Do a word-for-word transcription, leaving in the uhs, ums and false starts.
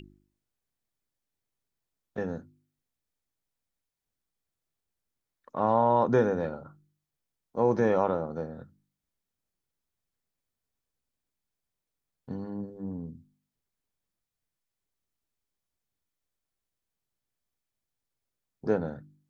네네. 아, 네네네. 어, 네, 알아요. 네. 음, 네네.